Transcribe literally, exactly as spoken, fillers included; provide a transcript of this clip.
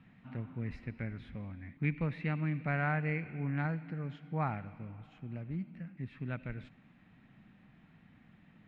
queste persone. Qui possiamo imparare un altro sguardo sulla vita e sulla persona.